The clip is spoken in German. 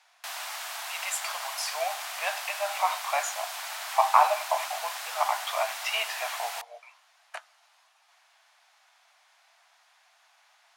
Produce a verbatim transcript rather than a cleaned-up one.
Die Distribution wird in der Fachpresse vor allem aufgrund ihrer Aktualität hervorgehoben.